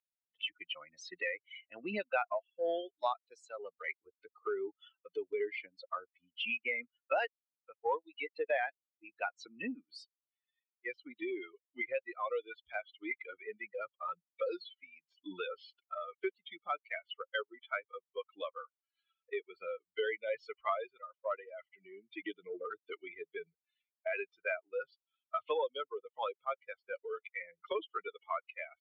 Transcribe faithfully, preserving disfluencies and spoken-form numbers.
that you could join us today. And we have got a whole lot to celebrate with the crew of the Widdershins R P G game. But before we get to that, we've got some news. Yes, we do. We had the honor this past week of ending up on BuzzFeed's list of fifty-two podcasts for every type of book lover. It was a very nice surprise in our Friday afternoon to get an alert that we had been added to that list. A fellow member of the Probably Podcast Network and close friend of the podcast,